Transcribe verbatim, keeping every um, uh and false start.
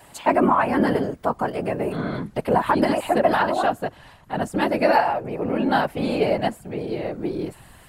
مش حاجه معينه للطاقه الايجابيه. لكن لو حد بيحب معلش، انا سمعت كده بيقولوا لنا في ناس بي, بي